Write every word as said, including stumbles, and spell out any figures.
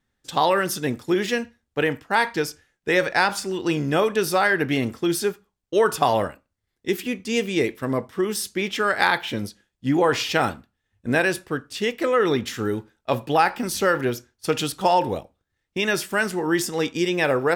tolerance and inclusion, but in practice, they have absolutely no desire to be inclusive or tolerant. If you deviate from approved speech or actions, you are shunned. And that is particularly true of black conservatives such as Caldwell. He and his friends were recently eating at a restaurant